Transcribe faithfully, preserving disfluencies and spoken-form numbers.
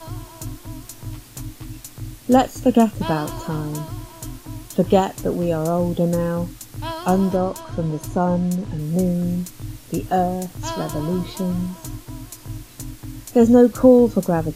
Let's forget about time, forget that we are older now, undock from the sun and moon, the earth's revolutions. There's no call for gravity.